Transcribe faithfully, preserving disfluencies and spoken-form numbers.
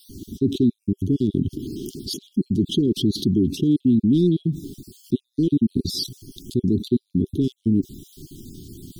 the kingdom of God. The church is to be training men in readiness for the kingdom of God.